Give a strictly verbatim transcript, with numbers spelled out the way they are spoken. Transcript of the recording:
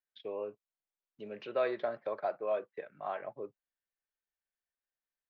说：“你们知道一张小卡多少钱吗？”然后